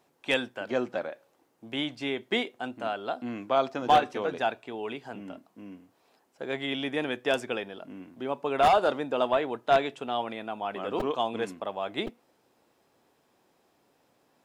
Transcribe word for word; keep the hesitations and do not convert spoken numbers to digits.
ಗೆಲ್ತಾರೆ ಗೆಲ್ತಾರೆ ಬಿಜೆಪಿ ಅಂತ ಅಲ್ಲ, ಬಾಲಚಂದ್ರ ಜಾರಕಿಹೊಳಿ ಅಂತ. ಹಾಗಾಗಿ ಇಲ್ಲಿದೇನು ವ್ಯತ್ಯಾಸಗಳೇನಿಲ್ಲ. ಭೀಮಪ್ಪ ಗಡಾದ್, ಅರವಿಂದ್ ದಳವಾಯಿ ಒಟ್ಟಾಗಿ ಚುನಾವಣೆಯನ್ನ ಮಾಡಿದರು ಕಾಂಗ್ರೆಸ್ ಪರವಾಗಿ.